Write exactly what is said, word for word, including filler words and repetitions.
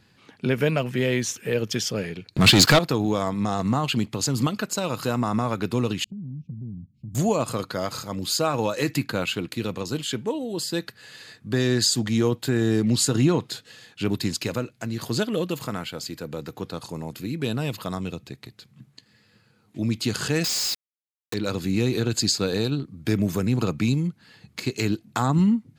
לבין ערביי ארץ ישראל. מה שהזכרת הוא המאמר שמתפרסם זמן קצר אחרי המאמר הגדול הראשון. שבוע אחר כך, המוסר או האתיקה של קיר הברזל, שבו הוא עוסק בסוגיות מוסריות, ז'בוטינסקי. אבל אני חוזר לעוד הבחנה שעשית בדקות האחרונות, והיא בעיניי הבחנה מרתקת. הוא מתייחס אל ערביי ארץ ישראל במובנים רבים כאל עם